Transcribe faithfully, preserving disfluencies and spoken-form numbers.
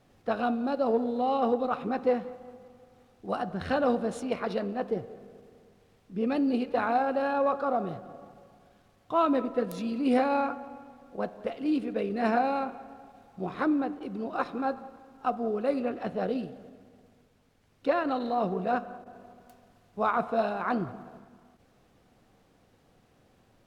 تغمده الله برحمته وأدخله فسيح جنته بمنه تعالى وكرمه، قام بتسجيلها والتأليف بينها محمد ابن أحمد أبو ليلى الأثري، كان الله له وعفى عنه.